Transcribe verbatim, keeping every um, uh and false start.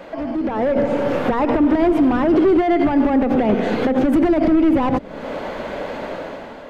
With the diet, diet compliance might be there at one point of time, but physical activity is absolutely